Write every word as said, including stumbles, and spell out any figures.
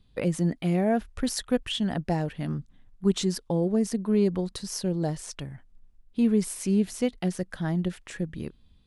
There is an air of prescription about him which is always agreeable to Sir Leicester. He receives it as a kind of tribute.